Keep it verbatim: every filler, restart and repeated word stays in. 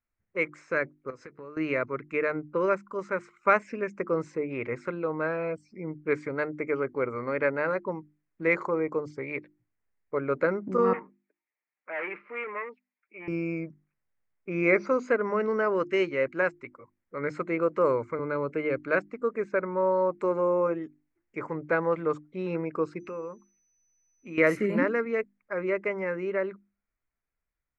Exacto, se podía, porque eran todas cosas fáciles de conseguir. Eso es lo más impresionante que recuerdo. No era nada complejo de conseguir. Por lo Wow. tanto, ahí fuimos y, y eso se armó en una botella de plástico. Con eso te digo todo. Fue en una botella de plástico que se armó todo el, que juntamos los químicos y todo. Y al Sí. final había, había que añadir algo,